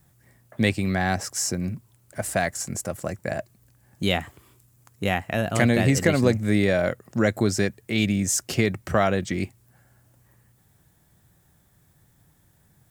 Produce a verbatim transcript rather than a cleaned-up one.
making masks and effects and stuff like that. Yeah. Yeah. I, I kind like of, he's kind of like the uh, requisite eighties kid prodigy.